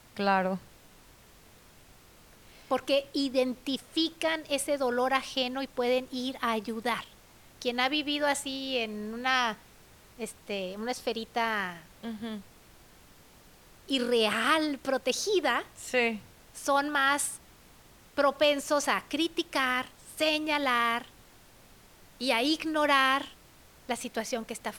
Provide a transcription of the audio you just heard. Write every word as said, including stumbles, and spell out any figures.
Claro. Porque identifican ese dolor ajeno y pueden ir a ayudar. Quien ha vivido así en una, este, una esferita uh-huh. irreal, protegida, sí. son más propensos a criticar, señalar y a ignorar la situación que está